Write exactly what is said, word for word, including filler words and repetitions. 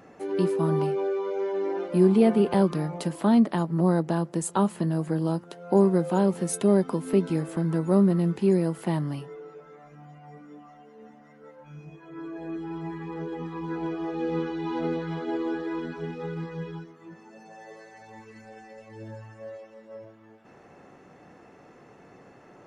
If only Yulia the Elder to find out more about this often overlooked or reviled historical figure from the Roman imperial family.